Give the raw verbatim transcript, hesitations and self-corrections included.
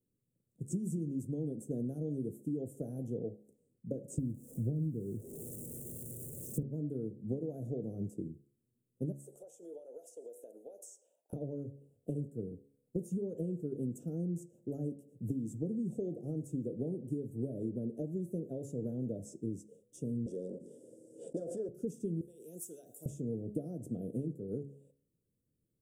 It's easy in these moments then not only to feel fragile, but to wonder, to wonder, what do I hold on to? And that's the question we want to wrestle with then. What's our anchor? What's your anchor in times like these? What do we hold on to that won't give way when everything else around us is changing? Now, if you're a Christian, you may answer that question, well, God's my anchor.